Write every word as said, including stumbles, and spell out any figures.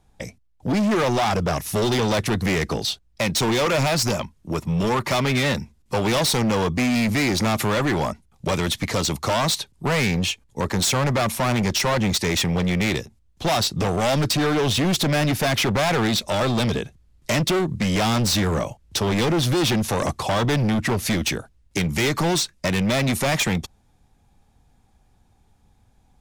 We hear a lot about fully electric vehicles, and Toyota has them, with more coming in. But we also know a B E V is not for everyone, whether it's because of cost, range, or concern about finding a charging station when you need it. Plus, the raw materials used to manufacture batteries are limited. Enter Beyond Zero, Toyota's vision for a carbon-neutral future, in vehicles and in manufacturing.